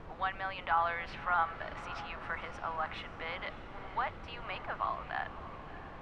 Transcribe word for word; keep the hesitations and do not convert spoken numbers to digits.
one million dollars from C T U for his election bid. What do you make of all of that?